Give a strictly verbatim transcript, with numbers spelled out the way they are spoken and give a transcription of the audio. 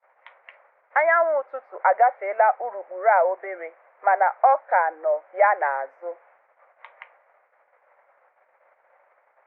Anyanwụ ụtụtụ agafeela urukpuru a obere, mana ọ ka nọ ya n'azụ.